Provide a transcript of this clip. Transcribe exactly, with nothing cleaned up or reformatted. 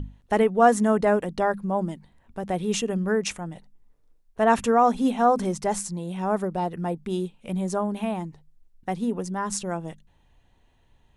that it was no doubt a dark moment, but that he should emerge from it. That after all he held his destiny, however bad it might be, in his own hand, that he was master of it.